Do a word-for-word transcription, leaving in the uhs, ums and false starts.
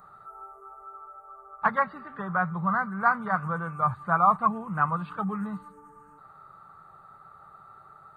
اگر کسی غیبت بکند لم یقبل الله صلاته، نمازش قبول نیست.